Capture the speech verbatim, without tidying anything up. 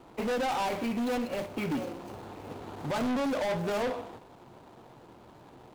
the R T D and F T D. One will observe